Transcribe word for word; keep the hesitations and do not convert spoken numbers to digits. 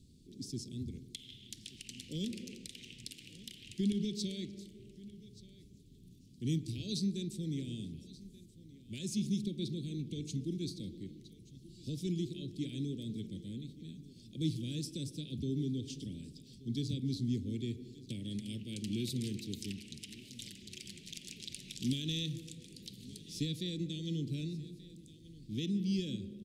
ist das andere. Und ich bin überzeugt, wenn in Tausenden von Jahren, weiß ich nicht, ob es noch einen deutschen Bundestag gibt, hoffentlich auch die eine oder andere Partei nicht mehr, aber ich weiß, dass der Atome noch strahlt. Und deshalb müssen wir heute daran arbeiten, Lösungen zu finden. Meine sehr verehrten Damen und Herren, wenn wir